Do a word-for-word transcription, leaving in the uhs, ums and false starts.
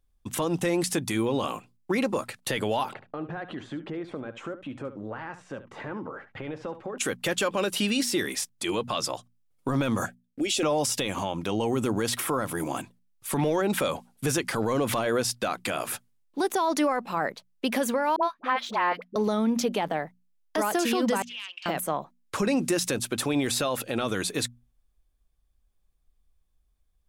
Fun things to do alone. Read a book. Take a walk. Unpack your suitcase from that trip you took last September. Paint a self-portrait. Catch up on a T V series. Do a puzzle. Remember, we should all stay home to lower the risk for everyone. For more info, visit coronavirus dot gov. Let's all do our part, because we're all hashtag alone together. Brought a social to you by Council. Putting distance between yourself and others is